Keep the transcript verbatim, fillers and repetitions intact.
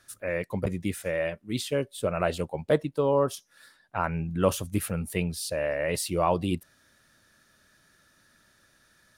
uh, competitive uh, research to analyze your competitors and lots of different things, uh, S E O audit.